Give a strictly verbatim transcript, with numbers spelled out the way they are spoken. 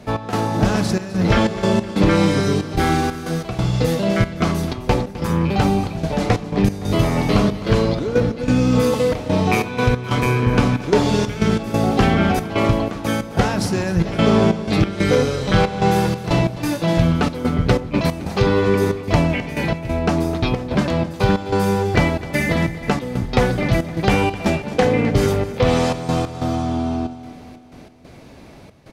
I said hello to the good news, good news. I said hello to the